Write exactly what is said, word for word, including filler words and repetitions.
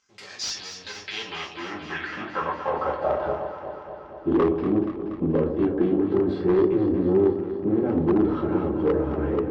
Gas cylinder کے معمول بل کی توقع کرتا تھا، لیکن بڑھتی قیمتوں سے ان دنوں میرا موڈ خراب ہو رہا ہے۔